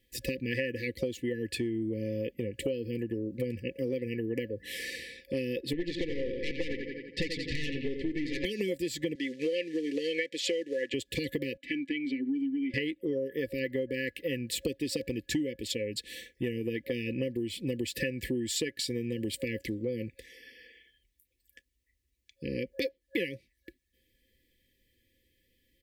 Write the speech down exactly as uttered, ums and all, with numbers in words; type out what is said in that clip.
off the top of my head how close we are to uh, you know twelve hundred or eleven hundred or whatever. Uh, so we're just going to take some time and go through these. I don't know if this is going to be one really long episode where I just talk about ten things I really, really hate, or if I go back and split this up into two episodes, you know, like uh, numbers numbers ten through six and then numbers five through one. Uh, but, you know,